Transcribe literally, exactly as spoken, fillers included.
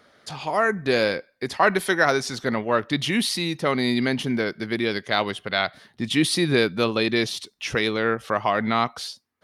It's hard to it's hard to figure out how this is gonna work. Did you see, Tony, you mentioned the the video the Cowboys put out. Did you see the the latest trailer for Hard Knocks?